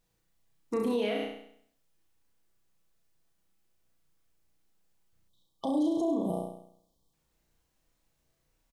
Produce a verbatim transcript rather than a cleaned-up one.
Niye? Öyle deme.